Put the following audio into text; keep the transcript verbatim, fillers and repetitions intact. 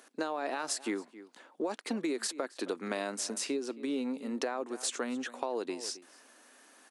Now I ask you, what can be expected of man since he is a being endowed with strange qualities?